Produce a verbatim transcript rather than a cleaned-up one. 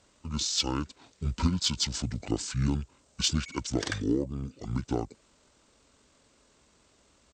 Tageszeit, um Pilze zu fotografieren, ist nicht etwa am Morgen, am Mittag